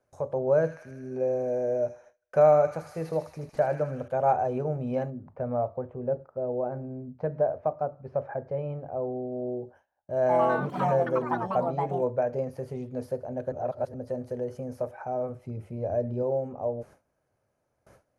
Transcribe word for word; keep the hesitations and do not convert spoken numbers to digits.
خطوات ل كتخصيص وقت للتعلم القراءة يوميًا كما قلت لك، وأن تبدأ فقط بصفحتين أو آآ آه، مثل هذا هذا فقط اللي هو القبيل، بعدين وبعدين ستجد نفسك أنك قرأت مثلًا ثلاثين صفحة في في اليوم أو